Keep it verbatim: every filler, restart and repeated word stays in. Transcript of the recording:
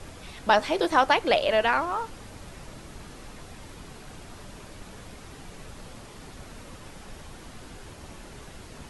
Bạn thấy tôi thao tác lẹ rồi đó.